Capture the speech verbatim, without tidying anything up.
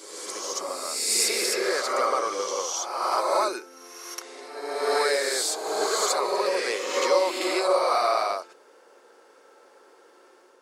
Sí, sí, exclamaron los dos. ¿A cuál? Pues juguemos al juego de yo quiero a...